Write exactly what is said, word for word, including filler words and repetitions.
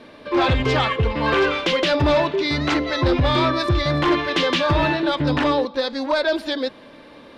Them chat too much. With them mouth keep tipping, them always keep flipping them running off the mouth everywhere them see me.